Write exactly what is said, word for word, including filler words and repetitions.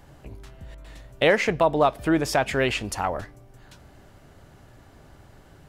Air should bubble up through the saturation tower.